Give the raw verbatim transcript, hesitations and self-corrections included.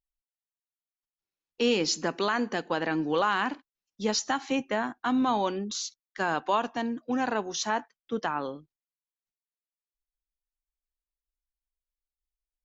És de planta quadrangular i està feta amb maons que aporten un arrebossat total.